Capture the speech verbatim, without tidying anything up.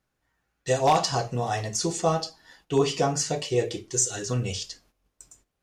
Der Ort hat nur eine Zufahrt, Durchgangsverkehr gibt es also nicht.